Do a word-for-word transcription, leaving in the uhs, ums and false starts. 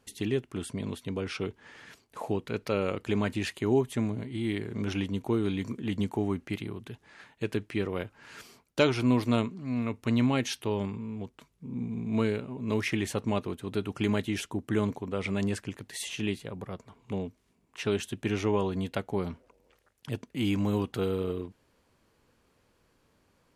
лет, плюс-минус небольшой ход. Это климатические оптимумы и межледниковые ледниковые периоды. Это первое. Также нужно понимать, что вот мы научились отматывать вот эту климатическую пленку даже на несколько тысячелетий обратно. Ну, человечество переживало не такое. И мы вот